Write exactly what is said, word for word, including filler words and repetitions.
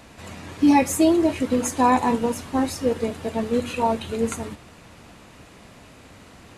He had seen the shooting star and was persuaded that a meteorite risen.